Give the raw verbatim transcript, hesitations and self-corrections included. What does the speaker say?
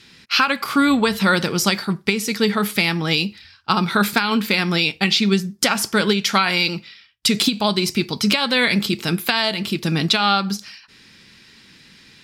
had a crew with her that was like her, basically her family, um, her found family. And she was desperately trying to keep all these people together and keep them fed and keep them in jobs.